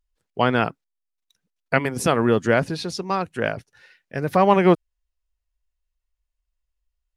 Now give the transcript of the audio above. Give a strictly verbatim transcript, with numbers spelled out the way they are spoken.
Why not? I mean, it's not a real draft. It's just a mock draft. And if I want to go